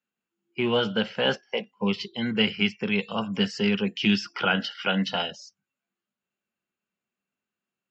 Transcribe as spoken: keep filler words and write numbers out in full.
He was the first head coach in the history of the Syracuse Crunch franchise.